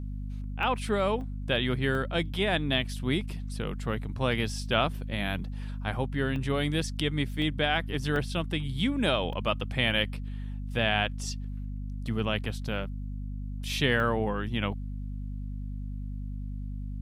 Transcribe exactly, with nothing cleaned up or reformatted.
outro that you'll hear again next week, so Troy can plug his stuff, and I hope you're enjoying this. Give me feedback. Is there something you know about the Panic that you would like us to share, or, you know,